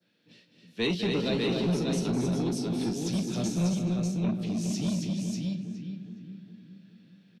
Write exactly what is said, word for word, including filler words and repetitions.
welche Bereiche unseres Angebots für Sie passen und wie Sie